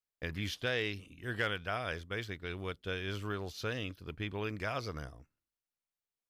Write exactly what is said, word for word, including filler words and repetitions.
And if you stay, you're going to die, is basically what uh, Israel's saying to the people in Gaza now.